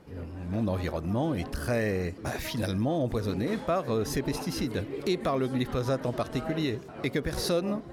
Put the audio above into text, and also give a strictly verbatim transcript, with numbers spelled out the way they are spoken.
Mon environnement est très, bah, finalement, empoisonné par euh, ces pesticides, et par le glyphosate en particulier, et que personne